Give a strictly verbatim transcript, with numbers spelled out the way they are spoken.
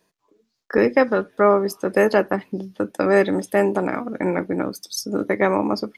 Kõigepealt proovis ta tedretähnide tätoveerimist enda näol, enne kui nõustus seda tegema oma sõbral.